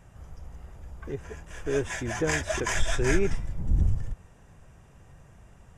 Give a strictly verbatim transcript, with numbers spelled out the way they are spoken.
If at first you don't succeed,